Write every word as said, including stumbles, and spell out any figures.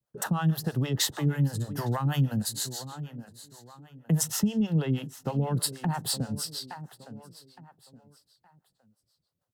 the times that we experience dryness, and seemingly the Lord's absence.